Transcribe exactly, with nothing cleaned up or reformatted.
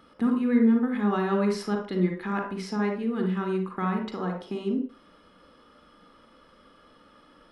Don't you remember how I always slept in your cot beside you and how you cried till I came?